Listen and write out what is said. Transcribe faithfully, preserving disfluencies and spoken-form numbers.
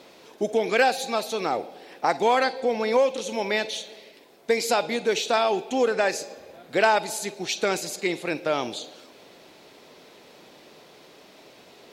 O Congresso Nacional, agora como em outros momentos, tem sabido estar à altura das graves circunstâncias que enfrentamos.